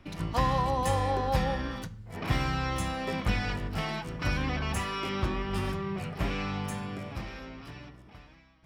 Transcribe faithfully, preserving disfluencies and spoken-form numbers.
home.